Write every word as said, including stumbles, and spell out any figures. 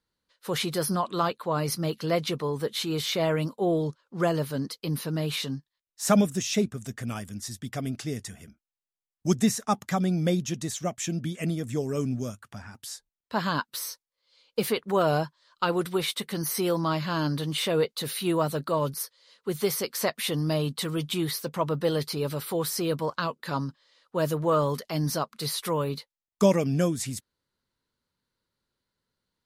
for she does not likewise make legible that she is sharing all relevant information. Some of the shape of the connivance is becoming clear to him. Would this upcoming major disruption be any of your own work, perhaps? Perhaps. If it were, I would wish to conceal my hand and show it to few other gods, with this exception made to reduce the probability of a foreseeable outcome where the world ends up destroyed. Gorum knows he's